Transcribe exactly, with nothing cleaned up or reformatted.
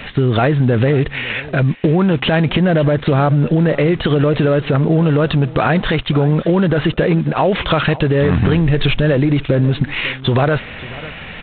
Reisen der Welt, ähm, ohne kleine Kinder dabei zu haben, ohne ältere Leute dabei zu haben, ohne Leute mit Beeinträchtigungen, ohne dass ich da irgendeinen Auftrag hätte, der mhm. dringend hätte schnell erledigt werden müssen. So war das